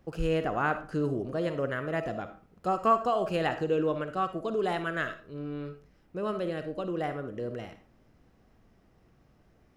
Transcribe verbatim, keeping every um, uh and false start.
โอเคแต่ว่าคือหูมันก็ยังโดนน้ำไม่ได้แต่แบบก็ก็ก็โอเคแหละคือโดยรวมมันก็กูก็ดูแลมันอ่ะอืมไม่ว่ามันเป็นยังไงกูก็ดูแลมันเหมือนเดิมแหละ